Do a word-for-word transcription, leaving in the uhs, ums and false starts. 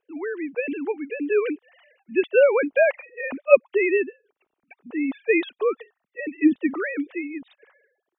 where we've been and what we've been doing. Just uh, went back and updated the Facebook and Instagram feeds